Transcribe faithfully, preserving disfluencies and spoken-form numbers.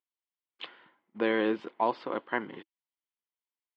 There is also a primary school.